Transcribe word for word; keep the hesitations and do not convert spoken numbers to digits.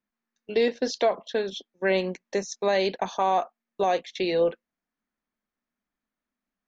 Luther's doctor's ring displayed a heart-like shield.